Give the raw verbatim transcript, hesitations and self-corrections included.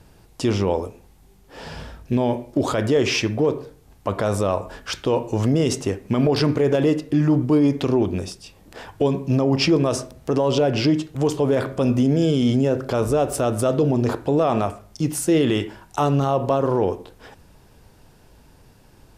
тяжелым. Но уходящий год показал, что вместе мы можем преодолеть любые трудности. Он научил нас продолжать жить в условиях пандемии и не отказаться от задуманных планов и целей, а наоборот,